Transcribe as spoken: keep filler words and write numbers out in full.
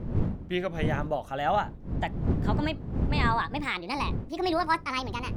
พี่ก็พยายามบอกเขาแล้วอะแต่เขาก็ไม่ไม่เอาอะไม่ผ่านอยู่นั่นแหละพี่ก็ไม่รู้ว่าเพราะอะไรเหมือนกันอะ